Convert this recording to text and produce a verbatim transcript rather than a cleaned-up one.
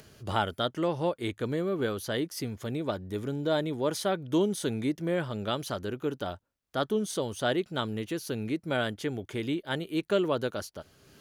भारतांतलो हो एकमेव वेवसायीक सिम्फनी वाद्यवृंद आनी वर्साक दोन संगीत मेळ हंगाम सादर करता, तातूंत संवसारीक नामनेच्या संगीत मेळांचे मुखेली आनी एकल वादक आसतात.